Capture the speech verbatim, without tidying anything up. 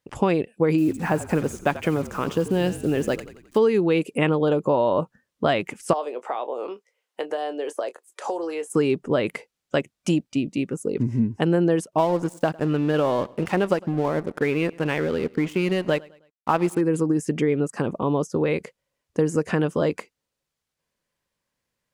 point where he has kind of a spectrum of consciousness, and there's like fully awake, analytical, like solving a problem, and then there's like totally asleep, like like deep, deep, deep asleep. Mm-hmm. And then there's all of the stuff in the middle and kind of like more of a gradient than I really appreciated. Like obviously there's a lucid dream that's kind of almost awake. There's the kind of like